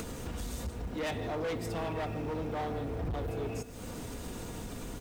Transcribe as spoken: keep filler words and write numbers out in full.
Yeah, a week's time, we're up in Wollongong, and hopefully it's